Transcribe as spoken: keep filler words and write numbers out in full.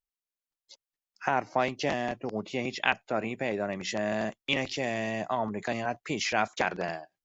حرفایی که تو قوطی هیچ عطاری پیدا نمیشه اینه که آمریکا اینقدر پیشرفت کرده.